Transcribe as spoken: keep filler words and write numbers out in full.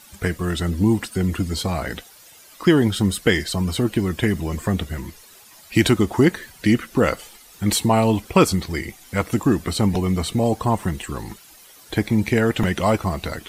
papers and moved them to the side, clearing some space on the circular table in front of him. He took a quick, deep breath and smiled pleasantly at the group assembled in the small conference room, taking care to make eye contact